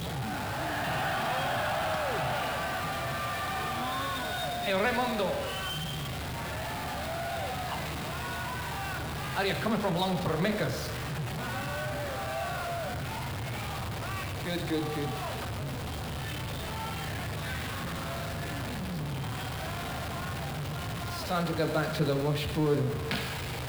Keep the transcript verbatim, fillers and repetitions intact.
E Raimondo. Aria coming from long for Mekas. Good, good, good. It's time to go back to the washboard.